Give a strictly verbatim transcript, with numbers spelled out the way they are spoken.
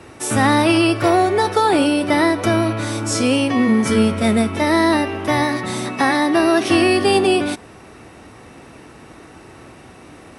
最高の恋だと信じてねだったあの日々に